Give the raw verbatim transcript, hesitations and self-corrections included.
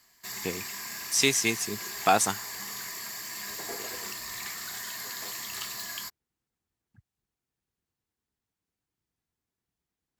Ok. Sí, sí, sí, pasa.